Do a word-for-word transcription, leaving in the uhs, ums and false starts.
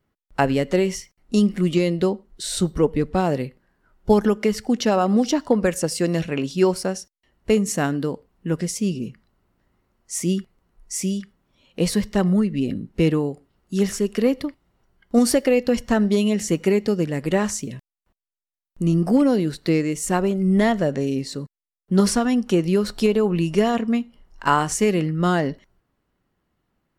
Había tres, incluyendo su propio padre, por lo que escuchaba muchas conversaciones religiosas pensando lo que sigue. Sí, sí, eso está muy bien, pero ¿y el secreto? Un secreto es también el secreto de la gracia. Ninguno de ustedes sabe nada de eso. No saben que Dios quiere obligarme a hacer el mal.